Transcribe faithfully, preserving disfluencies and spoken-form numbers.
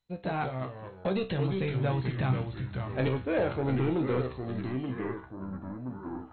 אתה עוד יותר מוצא הזדהות איתם. אני רוצה, אנחנו מדברים על דעות.